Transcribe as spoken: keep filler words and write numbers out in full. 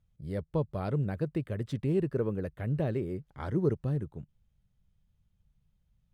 எப்ப பாரும் நகத்தை கடிச்சிட்டே இருக்கிறவங்கள கண்டாலே அருவருப்பா இருக்கும்.